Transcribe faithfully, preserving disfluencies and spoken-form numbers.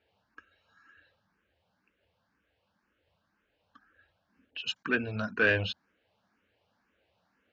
Just blending that down.